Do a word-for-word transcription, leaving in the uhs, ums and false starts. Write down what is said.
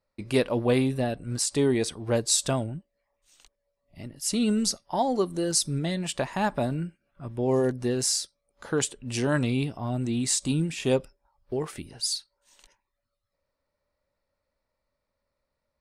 to get away that mysterious red stone. And it seems all of this managed to happen aboard this cursed journey on the steamship Orpheus.